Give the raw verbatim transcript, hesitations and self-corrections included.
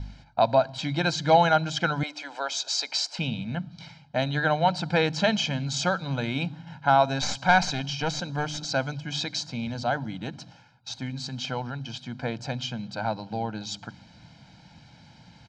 Uh, but to get us going, I'm just going to read through verse sixteen. And you're going to want to pay attention, certainly, how this passage, just in verse seven through sixteen, as I read it, students and children, just do pay attention to how the Lord is